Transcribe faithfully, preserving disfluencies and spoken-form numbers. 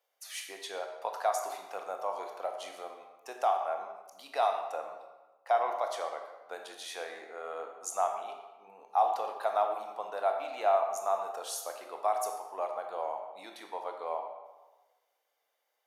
w świecie podcastów internetowych prawdziwym tytanem, gigantem. Karol Paciorek będzie dzisiaj z nami. Autor kanału Imponderabilia, znany też z takiego bardzo popularnego YouTube'owego